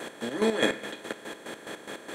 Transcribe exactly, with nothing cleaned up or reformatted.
ruined.